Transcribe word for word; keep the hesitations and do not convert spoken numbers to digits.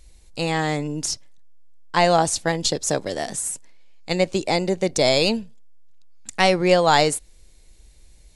and I lost friendships over this. And at the end of the day, I realized